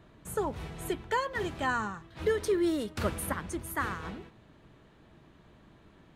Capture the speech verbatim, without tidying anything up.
ศุกร์ สิบเก้านาฬิกา ดูทีวีกดสามสิบสาม